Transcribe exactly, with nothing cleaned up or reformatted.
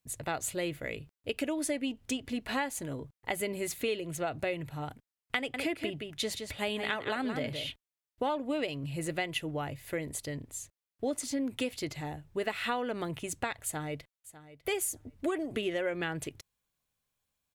about slavery. It could also be deeply personal, as in his feelings about Bonaparte, and it, and could, it could be just, just plain, plain outlandish. outlandish. While wooing his eventual wife, for instance, Waterton gifted her with a howler monkey's backside. This wouldn't be the romantic